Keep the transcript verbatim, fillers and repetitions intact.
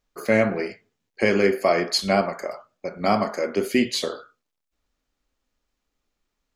her family, Pele fights Namaka, but Namaka defeats her.